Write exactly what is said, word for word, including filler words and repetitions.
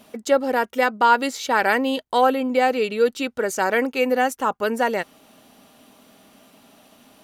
राज्यभरांतल्या बावीस शारांनी all India रेडिओचीं प्रसारण केंद्रां स्थापन जाल्यांत.